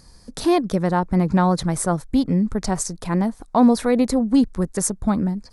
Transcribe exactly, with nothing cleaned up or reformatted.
I can't give it up and acknowledge myself beaten, protested Kenneth, almost ready to weep with disappointment.